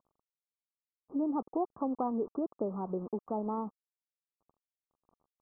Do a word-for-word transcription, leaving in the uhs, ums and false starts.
Liên Hợp Quốc thông qua nghị quyết về hòa bình Ukraine.